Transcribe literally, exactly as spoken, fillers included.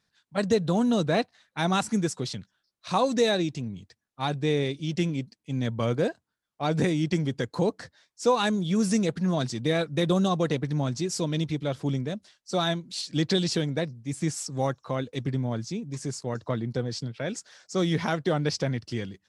But they don't know that I'm asking this question, how they are eating meat. Are they eating it in a burger? Are they eating with a Coke? So I'm using epistemology. They are, they don't know about epistemology. So many people are fooling them. So I'm sh- literally showing that this is what called epistemology. This is what called interventional trials. So you have to understand it clearly.